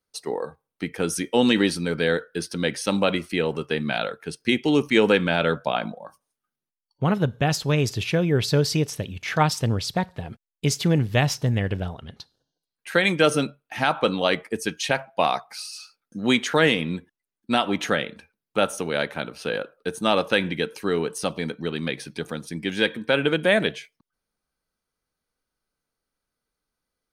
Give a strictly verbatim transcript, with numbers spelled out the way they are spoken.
store, because the only reason they're there is to make somebody feel that they matter, because people who feel they matter buy more. One of the best ways to show your associates that you trust and respect them is to invest in their development. Training doesn't happen like it's a checkbox. We train, not we trained. That's the way I kind of say it. It's not a thing to get through. It's something that really makes a difference and gives you that competitive advantage.